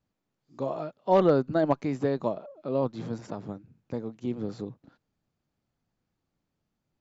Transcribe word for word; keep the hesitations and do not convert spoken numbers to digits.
got all the night markets there got a lot of different stuff one like got games also